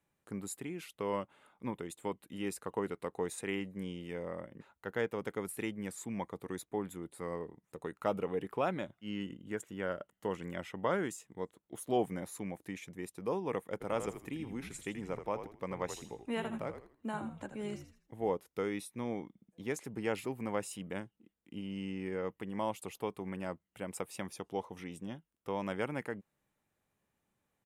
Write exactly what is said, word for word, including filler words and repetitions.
к индустрии, что, ну, то есть вот есть какой-то такой средний, какая-то вот такая вот средняя сумма, которую используют в такой кадровой рекламе, и если я тоже не ошибаюсь, вот условная сумма в тысяча двести долларов — это раза в три выше средней зарплаты по Новосибу. Верно. Так? Да, так и есть. Вот, то есть, ну, если бы я жил в Новосибе и понимал, что что-то у меня прям совсем все плохо в жизни, то, наверное, как